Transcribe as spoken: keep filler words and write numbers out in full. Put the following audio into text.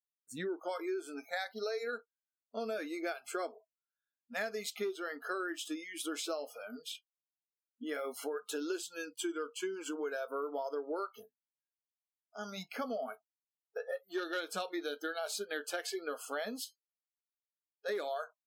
If you were caught using the calculator, oh no, you got in trouble. Now these kids are encouraged to use their cell phones, you know, for to listen to their tunes or whatever while they're working. I mean, come on. You're going to tell me that they're not sitting there texting their friends? They are.